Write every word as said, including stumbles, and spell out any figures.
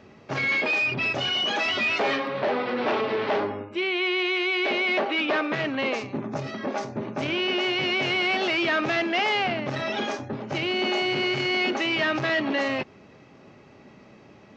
जी दिया मैंने, जी लिया मैंने, जी दिया मैंने।